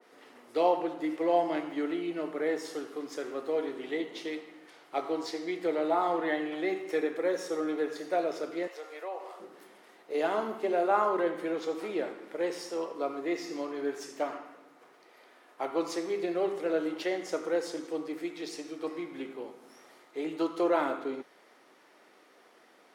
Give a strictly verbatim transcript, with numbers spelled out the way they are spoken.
Dopo il diploma in violino presso il Conservatorio di Lecce, ha conseguito la laurea in lettere presso l'Università La Sapienza di Roma e anche la laurea in filosofia presso la medesima università. Ha conseguito inoltre la licenza presso il Pontificio Istituto Biblico e il dottorato in